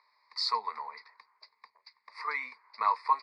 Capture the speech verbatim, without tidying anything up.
solenoid. three. Malfunction.